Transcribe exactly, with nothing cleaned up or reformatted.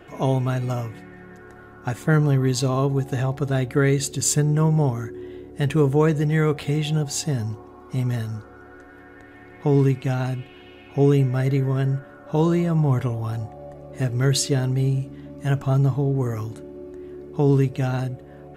O my love, I firmly resolve, with the help of thy grace, to sin no more, and to avoid the near occasion of sin. Amen. Holy God, Holy Mighty One, Holy Immortal One, have mercy on me and upon the whole world. Holy God,